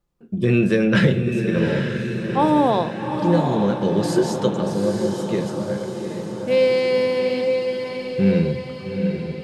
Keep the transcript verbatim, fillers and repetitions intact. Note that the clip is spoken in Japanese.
全然ないんですけど、あ好きなものやっぱお寿司とかその辺好きですかね。あ、へえ。うん。